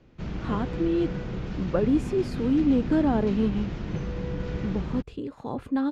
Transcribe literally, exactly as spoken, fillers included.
ہاتھ میں ایک بڑی سی سوئی لے کر آ رہے ہیں۔ بہت ہی خوفناک